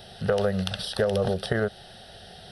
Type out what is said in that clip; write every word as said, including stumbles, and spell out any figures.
building skill level two.